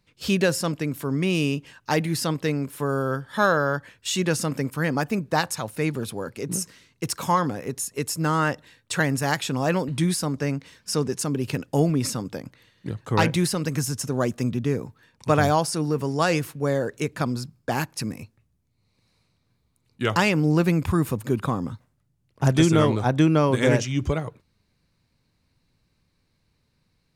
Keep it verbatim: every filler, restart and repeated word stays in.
He does something for me. I do something for her. She does something for him. I think that's how favors work. It's mm-hmm. it's karma. It's it's not transactional. I don't do something so that somebody can owe me something. Yeah, correct. I do something because it's the right thing to do. But okay. I also live a life where it comes back to me. Yeah, I am living proof of good karma. I do know. The, I do know the that energy you put out.